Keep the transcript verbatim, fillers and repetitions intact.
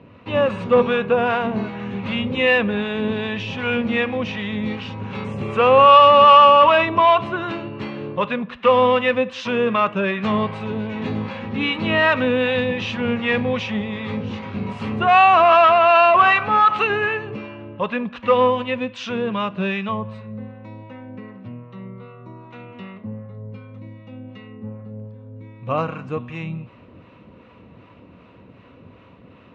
Niezdobyte i nie myśl, nie musisz z całej mocy o tym, kto nie wytrzyma tej nocy. I nie myśl, nie musisz z całej mocy o tym, kto nie wytrzyma tej nocy. Bardzo pięknie.